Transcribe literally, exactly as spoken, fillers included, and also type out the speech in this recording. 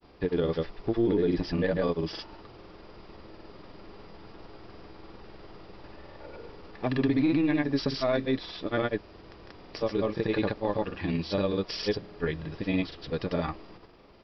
Pero ladies and gentlemen, at the beginning I decided I thought I'd take apart and so let's separate the things, but uh,